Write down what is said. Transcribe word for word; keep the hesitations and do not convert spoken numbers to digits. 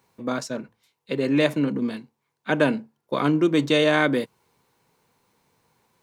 basal e de lefno ɗumen adan ko anduɓe jeyaɓe